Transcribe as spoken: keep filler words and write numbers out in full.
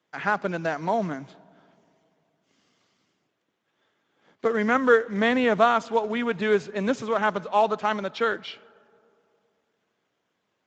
happened in that moment. But remember, many of us, what we would do is, and this is what happens all the time in the church,